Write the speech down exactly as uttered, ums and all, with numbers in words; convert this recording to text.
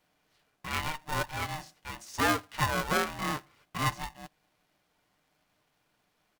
Welcome to South Carolina.